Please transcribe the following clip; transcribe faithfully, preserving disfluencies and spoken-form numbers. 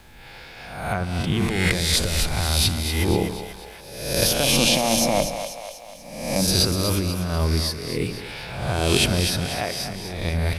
An evil gangster as usual. A special shout out. And there's a lovely email recently, uh, which makes an excellent